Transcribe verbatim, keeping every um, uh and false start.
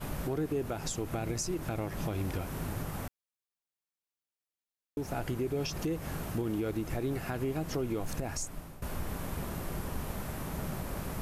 مورد بحث و بررسی قرار خواهیم داد. فیلسوف عقیده داشت که بنیادی ترین حقیقت را یافته است.